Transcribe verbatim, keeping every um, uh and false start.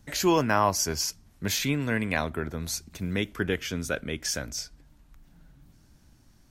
Textual analysis, machine learning algorithms can make predictions that make sense.